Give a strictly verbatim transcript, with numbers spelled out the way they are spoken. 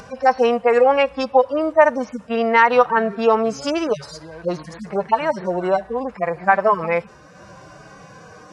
se integró un equipo interdisciplinario antihomicidios. El secretario de Seguridad Pública, Ricardo Omer,